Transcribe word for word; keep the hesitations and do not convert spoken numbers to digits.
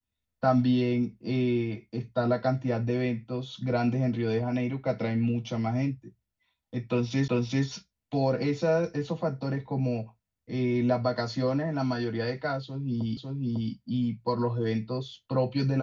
También eh, está la cantidad de eventos grandes en Río de Janeiro que atraen mucha más gente. Entonces, entonces por esa- esos factores como eh, las vacaciones en la mayoría de casos y, y, y por los eventos propios de